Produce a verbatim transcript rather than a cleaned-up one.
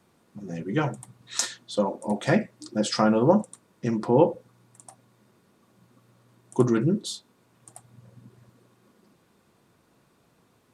And there we go. So, okay, let's try another one. Import. Good riddance.